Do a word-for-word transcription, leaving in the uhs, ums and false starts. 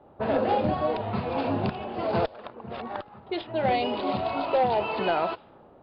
Kiss the ring. Go ahead. No.